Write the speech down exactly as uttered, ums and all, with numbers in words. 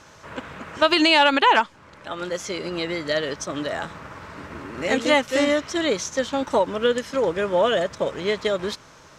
Vad vill ni göra med det då? Ja, men det ser ju inget vidare ut som det är. Jag träffar ju turister som kommer och de frågar var är torget. Ja, du